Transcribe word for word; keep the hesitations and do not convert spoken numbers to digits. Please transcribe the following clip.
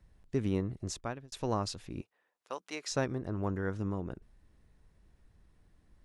Vivian, in spite of his philosophy, felt the excitement and wonder of the moment.